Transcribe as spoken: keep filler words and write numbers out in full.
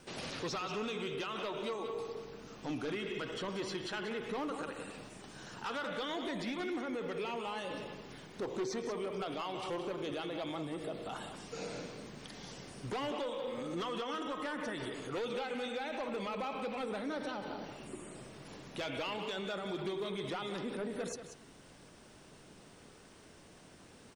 उस आधुनिक विज्ञान का उपयोग हम गरीब बच्चों की शिक्षा के लिए क्यों न करें? अगर गांव के जीवन में हमें बदलाव लाए तो किसी को भी अपना गांव छोड़ करके जाने का मन नहीं करता है। गांव को, नौजवान को क्या चाहिए? रोजगार मिल जाए तो अपने माँ बाप के पास रहना चाहता है। क्या गांव के अंदर हम उद्योगों की जाल नहीं खड़ी कर सकते?